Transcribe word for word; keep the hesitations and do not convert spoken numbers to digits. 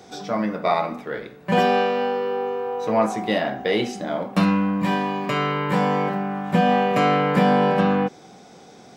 strumming the bottom three. So once again, bass note,